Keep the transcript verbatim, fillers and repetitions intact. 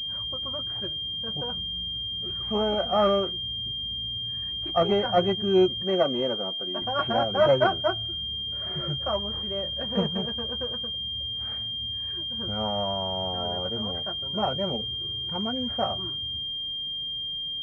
ホットドッグ。それ、あの、あげ、あげく目が見えなくなったりしないので大丈夫かもしれん。いやー、でも、まあでも、たまにさ、うん